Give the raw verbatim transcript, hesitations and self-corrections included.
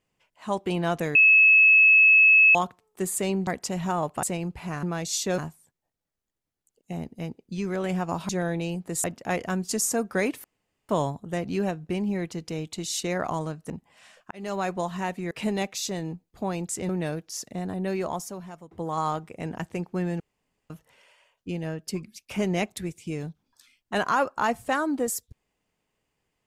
helping others. Walked the same part to help, same path, my show. And, and you really have a hard journey. This, I, I, I'm just so grateful that you have been here today to share all of them. I know I will have your connection points in notes, and I know you also have a blog, and I think women love, you know, to connect with you. And I, I found this